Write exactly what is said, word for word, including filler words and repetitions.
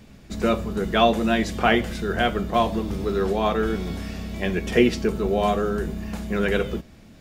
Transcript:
Stuff with the galvanized pipes are having problems with their water and, and the taste of the water. And, you know, they got to put